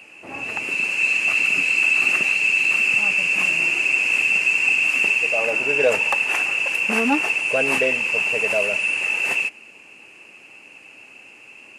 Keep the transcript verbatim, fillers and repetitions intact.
Ketawa juga kira. Mana? Kandel pakai ketawa.